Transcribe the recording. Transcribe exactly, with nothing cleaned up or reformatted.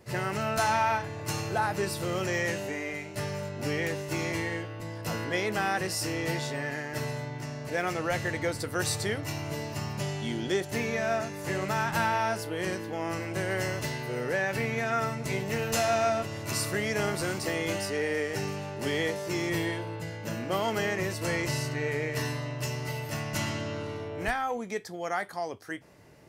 Come alive, life is for living with you. I've made my decision. Then on the record it goes to verse two. You lift me up, fill my eyes with wonder. Forever young in your love, this freedom's untainted. With you, no moment is wasted. Now we get to what I call a pre